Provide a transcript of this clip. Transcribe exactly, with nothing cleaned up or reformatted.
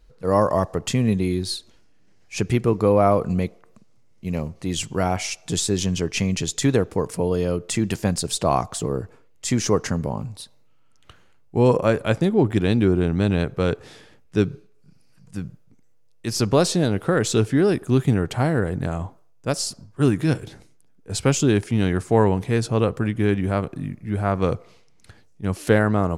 there are opportunities. Should people go out and make, you know, these rash decisions or changes to their portfolio, to defensive stocks or to short-term bonds? Well, I, I think we'll get into it in a minute, but the the it's a blessing and a curse. So if you're like looking to retire right now, that's really good, especially if, you know, your four oh one k is held up pretty good. You have you, you have a you know fair amount